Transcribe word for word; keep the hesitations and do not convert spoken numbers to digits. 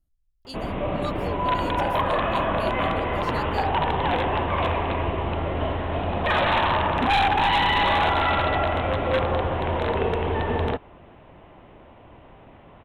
ఇది mobile miniature school of painting యొక్క శాఖ.